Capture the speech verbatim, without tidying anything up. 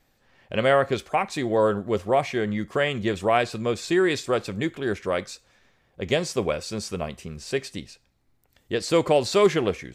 And America's proxy war with Russia and Ukraine gives rise to the most serious threats of nuclear strikes against the West since the nineteen sixties. Yet so-called social issues,